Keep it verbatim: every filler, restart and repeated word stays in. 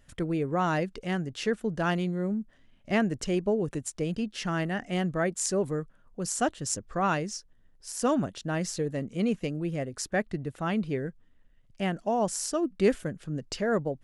After we arrived, and the cheerful dining room, and the table with its dainty china and bright silver was such a surprise, so much nicer than anything we had expected to find here, and all so different from the terrible